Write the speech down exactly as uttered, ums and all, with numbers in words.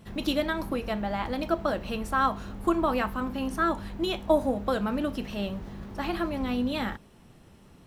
เมื่อกี้ก็นั่งคุยกันไปแล้วแล้วนี่ก็เปิดเพลงเศร้าคุณบอกอยากฟังเพลงเศร้านี่โอ้โหเปิดมาไม่รู้กี่เพลงจะให้ทำยังไงเนี่ย